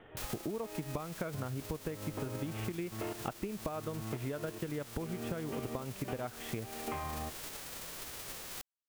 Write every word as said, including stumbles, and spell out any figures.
Úroky v bankách na hypotéky sa zvýšili a tým pádom si žiadatelia požičajú od banky drahšie.